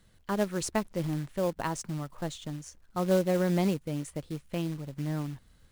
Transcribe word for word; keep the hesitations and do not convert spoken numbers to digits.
Out of respect to him, Philip asked no more questions, although there were many things that he fain would have known.